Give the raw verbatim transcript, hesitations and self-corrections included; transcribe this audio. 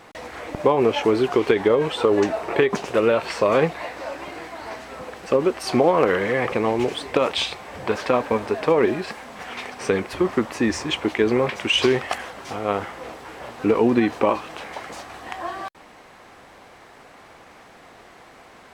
Bon, on a choisi le côté gauche, so we picked the left side. It's a bit smaller here, I can almost touch the top of the Tories. C'est un petit peu plus petit ici, je peux quasiment toucher euh, le haut des portes.